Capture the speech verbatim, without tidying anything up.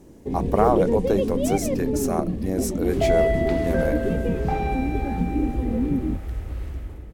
A práve o tejto ceste sa dnes večer budeme